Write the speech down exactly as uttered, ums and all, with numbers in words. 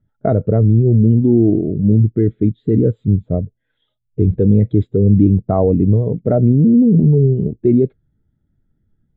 Cara, pra mim o mundo, o mundo perfeito seria assim, sabe? Tem também a questão ambiental ali. Não, para mim não, não teria